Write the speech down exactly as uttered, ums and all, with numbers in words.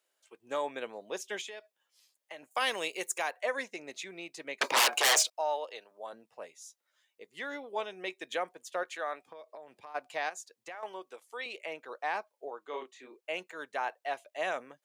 with no minimum listenership. And finally, it's got everything that you need to make a podcast all in one place. If you want to make the jump and start your own, own podcast, download the free Anchor app or go to anchor dot f m